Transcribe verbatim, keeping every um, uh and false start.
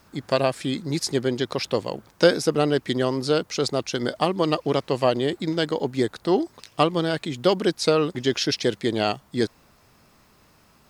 i parafii nic nie będzie kosztował. Te zebrane pieniądze przeznaczymy albo na uratowanie innego obiektu, albo na jakiś dobry cel, gdzie krzyż cierpienia jest.